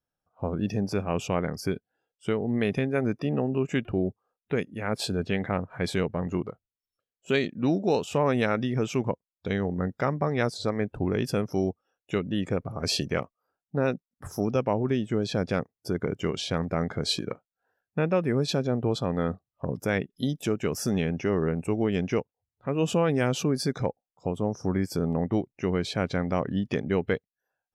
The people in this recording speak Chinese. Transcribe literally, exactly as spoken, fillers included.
好，一天至少要刷两次，所以我们每天这样子低浓度去涂，对牙齿的健康还是有帮助的。所以如果刷完牙立刻漱口，等于我们刚帮牙齿上面涂了一层氟，就立刻把它洗掉，那氟的保护力就会下降，这个就相当可惜了。那到底会下降多少呢？好，在一九九四年就有人做过研究，他说刷完牙漱一次口，口中氟离子的浓度就会下降到 一点六倍。